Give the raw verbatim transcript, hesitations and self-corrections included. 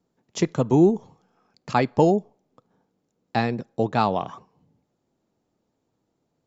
Chic-A-Boo, Typo, and Ogawa.